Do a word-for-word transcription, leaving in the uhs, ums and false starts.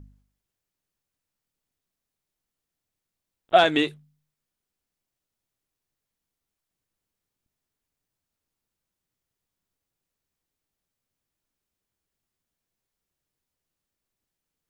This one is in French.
Ah, mais